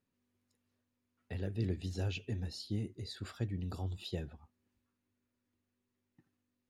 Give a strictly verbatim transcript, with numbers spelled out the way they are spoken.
Elle avait le visage émacié et souffrait d'une grande fièvre.